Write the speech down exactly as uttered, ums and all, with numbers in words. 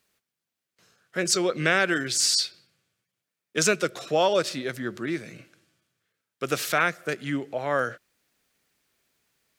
Right? So what matters isn't the quality of your breathing, but the fact that you are